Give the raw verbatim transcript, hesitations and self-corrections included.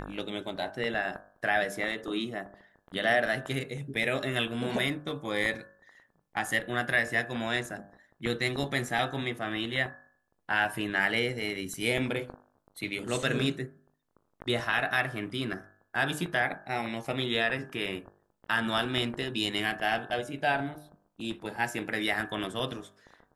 lo que me contaste de la travesía de tu hija. Yo la verdad es que espero en algún momento poder hacer una travesía como esa. Yo tengo pensado con mi familia a finales de diciembre, si Dios lo Sí. permite, viajar a Argentina a visitar a unos familiares que anualmente vienen acá a visitarnos y pues ah, siempre viajan con nosotros.